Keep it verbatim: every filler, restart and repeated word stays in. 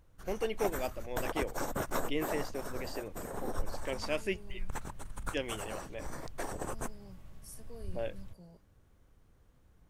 本当に効果があったものだけを厳選してお届けしてるので、実感しやすいっていう強みになりますね。すごい、はい、なんか